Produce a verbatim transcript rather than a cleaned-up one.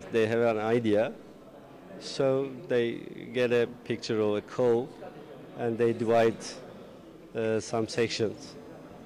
They have an idea, so they get a picture of a cove and they divide uh, some sections.